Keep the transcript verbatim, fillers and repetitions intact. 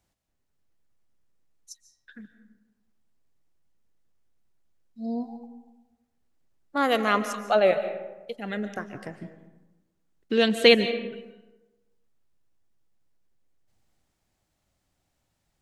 ค่ะโอ้น่าจะน้ำซุปอะไรอะที่ทำให้มันต่างกันเรื่องเส้น